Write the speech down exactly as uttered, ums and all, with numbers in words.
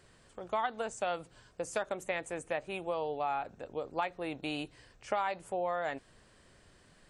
Regardless of the circumstances that he will uh, that will likely be tried for, and